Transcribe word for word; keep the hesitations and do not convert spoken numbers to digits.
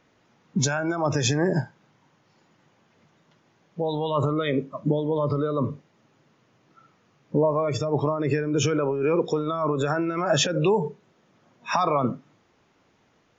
cehennem ateşini bol bol hatırlayın, bol bol hatırlayalım. Allah Teala kitabı Kur'an-ı Kerim'de şöyle buyuruyor. قُلْ نَارُ جَهَنَّمَ اَشَدُّ حَرًّا